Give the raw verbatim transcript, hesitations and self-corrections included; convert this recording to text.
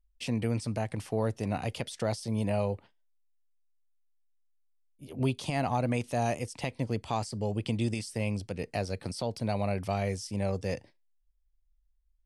doing some back and forth. And I kept stressing, you know, we can automate that. It's technically possible. We can do these things. But it, as a consultant, I want to advise, you know, that